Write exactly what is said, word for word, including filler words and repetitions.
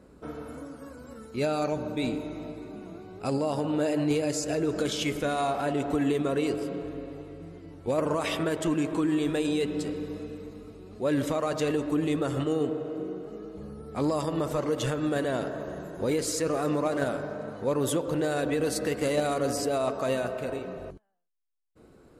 يا ربي اللهم إني أسألك الشفاء لكل مريض، والرحمة لكل ميت، والفرج لكل مهموم. اللهم فرج همنا ويسر أمرنا وارزقنا برزقك يا رزاق يا كريم.